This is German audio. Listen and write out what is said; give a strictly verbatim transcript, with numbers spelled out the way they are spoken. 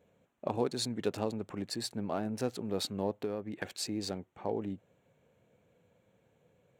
Auch heute sind wieder tausende Polizisten im Einsatz, um das Nordderby F C Sankt Pauli